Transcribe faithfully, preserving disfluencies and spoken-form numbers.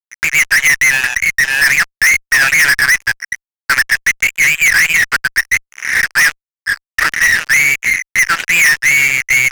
viviendo allá en el, en el avión de, de la Liga de la Cabeza, fundamentalmente, y ahí, ahí es bastante. Fue un proceso de, de dos días de, de